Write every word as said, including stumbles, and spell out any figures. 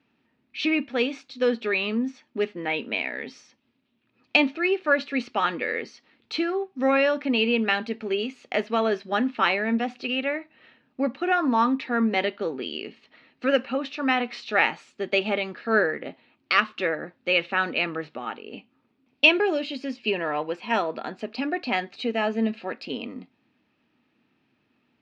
She replaced those dreams with nightmares. And three first responders, two Royal Canadian Mounted Police, as well as one fire investigator, were put on long-term medical leave for the post-traumatic stress that they had incurred after they had found Amber's body. Amber Lucius's funeral was held on September tenth, two thousand fourteen.